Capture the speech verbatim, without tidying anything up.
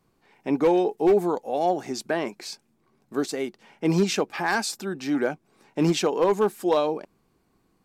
and go over all his banks. Verse eight, and he shall pass through Judah, and he shall overflow